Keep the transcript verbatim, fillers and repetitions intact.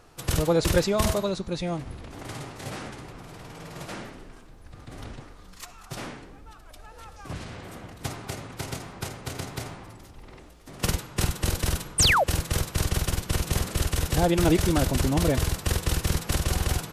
Fuego de supresión, fuego de supresión. Ah, viene una víctima con tu nombre.